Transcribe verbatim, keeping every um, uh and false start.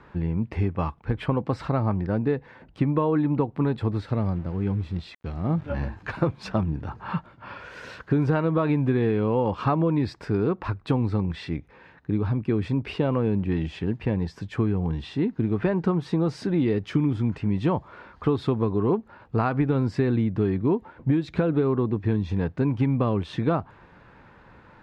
님 대박. 백천 오빠 사랑합니다. 근데 김바울님 덕분에 저도 사랑한다고 영신 씨가. 네, 감사합니다. 근사하는 박인들이에요. 하모니스트 박정성 씨, 그리고 함께 오신 피아노 연주해 주실 피아니스트 조영훈 씨, 그리고 팬텀싱어 쓰리의 준우승 팀이죠. 크로스오버 그룹 라비던스의 리더이고 뮤지컬 배우로도 변신했던 김바울 씨가